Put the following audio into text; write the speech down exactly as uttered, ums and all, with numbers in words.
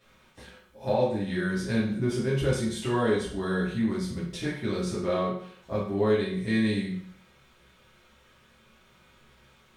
all the years. And there's some interesting stories where he was meticulous about avoiding any